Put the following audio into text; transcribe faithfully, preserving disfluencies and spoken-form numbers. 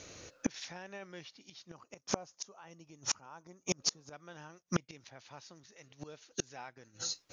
Ferner möchte ich noch etwas zu einigen Fragen im Zusammenhang mit dem Verfassungsentwurf sagen.